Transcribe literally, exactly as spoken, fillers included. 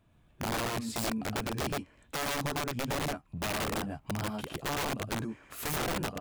ꯂꯣꯟꯁꯤꯡ ꯑꯗꯨꯗꯒꯤ ꯇꯥꯕꯗꯒꯤ ꯂꯣꯏꯅ ꯕꯥꯔꯕꯔꯅ ꯃꯍꯥꯛꯀꯤ ꯑꯄꯥꯝꯕ ꯑꯗꯨ ꯐꯖꯅ